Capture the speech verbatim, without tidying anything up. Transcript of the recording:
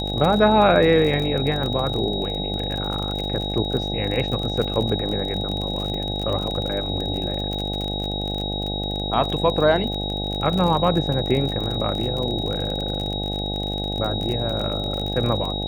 بعدها يعني رجعنا لبعض، ويعني كانت قصة يعني عشنا قصة حب جميلة جدا مع بعض يعني بصراحة، وكانت أيام جميلة يعني. قعدتوا فترة يعني؟ قعدنا مع بعض سنتين كمان بعديها، وبعديها سيبنا بعض.